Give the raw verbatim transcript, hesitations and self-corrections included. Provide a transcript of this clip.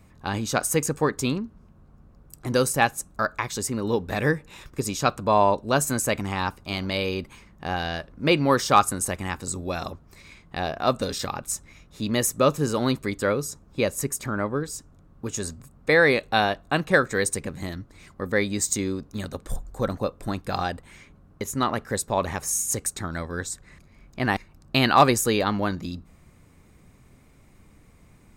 Uh, he shot six of fourteen. And those stats are actually seeming a little better because he shot the ball less in the second half and made uh, made more shots in the second half as well. Uh, of those shots, he missed both of his only free throws. He had six turnovers, which was very uh, uncharacteristic of him. We're very used to, you know, the quote-unquote point guard. It's not like Chris Paul to have six turnovers. And I and obviously I'm one of the